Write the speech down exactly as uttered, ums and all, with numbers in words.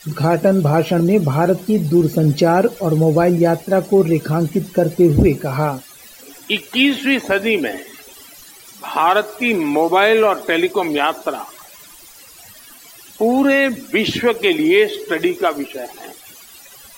उद्घाटन भाषण में भारत की दूरसंचार और मोबाइल यात्रा को रेखांकित करते हुए कहा, इक्कीसवीं सदी में भारत की मोबाइल और टेलीकॉम यात्रा पूरे विश्व के लिए स्टडी का विषय है।